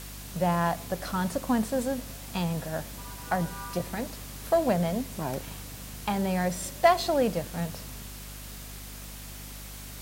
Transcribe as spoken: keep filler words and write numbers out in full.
that the consequences of anger are different for women, right, and they are especially different